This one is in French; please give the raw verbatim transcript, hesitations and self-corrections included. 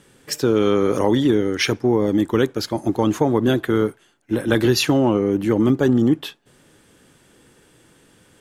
Euh, alors oui, euh, chapeau à mes collègues, parce qu'encore une fois, on voit bien que l'agression euh, dure même pas une minute.